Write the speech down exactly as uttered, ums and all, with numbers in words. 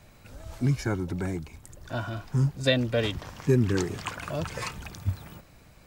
Leaks out of the bag. Uh-huh. Huh? Then buried. Then bury it. Okay.